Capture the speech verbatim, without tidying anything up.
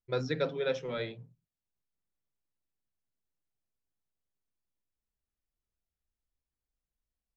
مزيكا طويلة شوية.